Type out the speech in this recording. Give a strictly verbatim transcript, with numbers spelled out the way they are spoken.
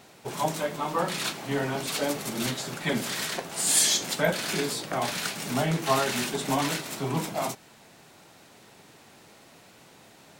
Contact number here in Amsterdam for the next of kin. That is our main priority at this moment, to look after